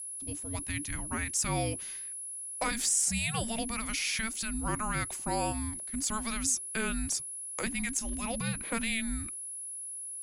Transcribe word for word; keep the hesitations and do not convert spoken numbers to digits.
for what they do, right? So I've seen a little bit of a shift in rhetoric from conservatives, and I think it's a little bit heading